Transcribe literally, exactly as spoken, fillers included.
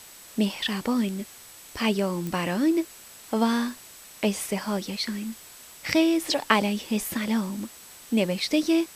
مهربان، پیامبران و قصه هایشان. خضر علیه السلام، نوشته